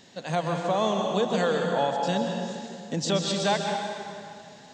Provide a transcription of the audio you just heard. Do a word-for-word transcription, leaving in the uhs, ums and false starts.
have her phone with her often. And so if she's act